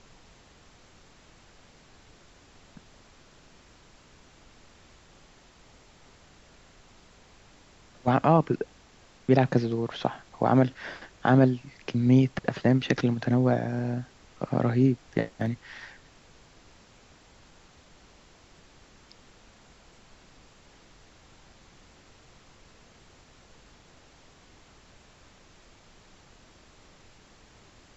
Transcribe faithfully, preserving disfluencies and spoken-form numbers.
هو ع- اه ب- بيلعب كذا دور، صح. هو عمل عمل كمية أفلام بشكل متنوع، آه، آه، رهيب يعني.